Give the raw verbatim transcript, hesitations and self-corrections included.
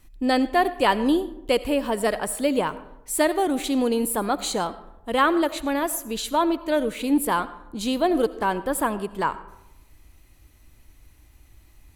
नंतर त्यांनी तेथे हजर असलेल्या सर्व ऋषीमुनींसमक्ष रामलक्ष्मणास विश्वामित्र ऋषींचा जीवनवृत्तांत सांगितला.